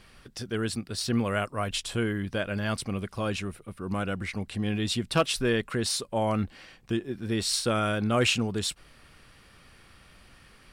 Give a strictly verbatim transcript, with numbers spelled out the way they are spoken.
there isn't a similar outrage to that announcement of the closure of, of remote Aboriginal communities. You've touched there, Chris, on the, this uh, notion or this